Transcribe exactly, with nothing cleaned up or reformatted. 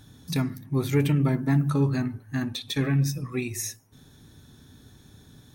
The system was written by Ben Cohen and Terence Rees.